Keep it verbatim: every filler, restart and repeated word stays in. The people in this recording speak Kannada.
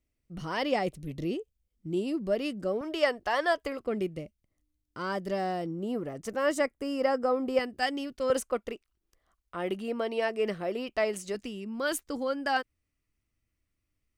ಭಾರಿ ಆಯ್ತ್ ಬಿಡ್ರಿ, ನೀವ್ ಬರೀ ಗೌಂಡಿ ಅಂತ ನಾ ತಿಳ್ಕೊಂಡಿದ್ದೆ, ಆದ್ರ ನೀವ್ ರಚನಾಶಕ್ತಿ ಇರ ಗೌಂಡಿ ಅಂತ ನೀವ್ ತೋರಸ್ಕೊಟ್ರಿ. ಅಡ್ಗಿ ಮನ್ಯಾಗಿನ್ ಹಳೀ ಟೈಲ್ಸ್ ಜೊತಿ ಮಸ್ತ್ ಹೊಂದ.